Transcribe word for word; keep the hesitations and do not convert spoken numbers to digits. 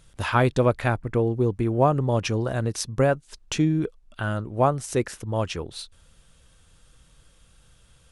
The height of a capital will be one module and its breadth two and one-sixth modules.